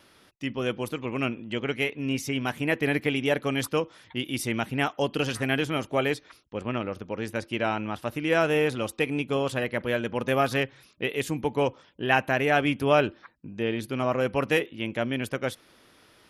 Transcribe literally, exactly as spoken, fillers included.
tipo de puestos, pues bueno, yo creo que ni se imagina tener que lidiar con esto y, y se imagina otros escenarios en los cuales, pues bueno, los deportistas quieran más facilidades, los técnicos, haya que apoyar el deporte base. Eh, es un poco la tarea habitual del Instituto Navarro de Deporte y en cambio en esta ocasión